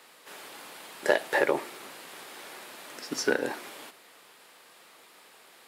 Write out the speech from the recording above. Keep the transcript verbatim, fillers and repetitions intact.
that pedal. This is a